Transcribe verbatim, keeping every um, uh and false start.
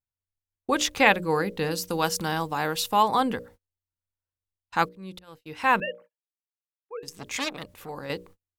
Which category does the West Nile virus fall under? How can you tell if you have it? What is the treatment for it?